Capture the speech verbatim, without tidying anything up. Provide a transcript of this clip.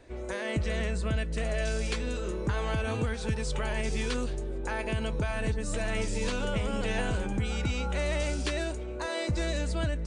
I just wanna tell you, I'm out of words to describe you. I got nobody besides you. Angel, a pretty angel. I just wanna